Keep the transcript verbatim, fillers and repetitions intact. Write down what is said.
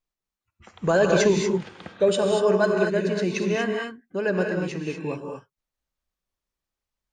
Badakizu, gauza gogor bat gertatzen zaizunean, nola ematen dizu lekua?